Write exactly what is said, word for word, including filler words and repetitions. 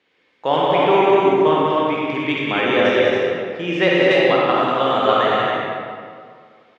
কম্পিউটাৰটো দুখন টিপিক টিপিক মাৰি আছে, সি যে একো মাথা মুণ্ড নাজানে।